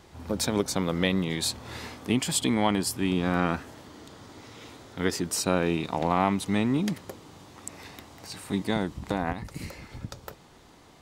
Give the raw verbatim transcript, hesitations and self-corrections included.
Let's have a look at some of the menus. The interesting one is the, uh, I guess you'd say, alarms menu. Because if we go back,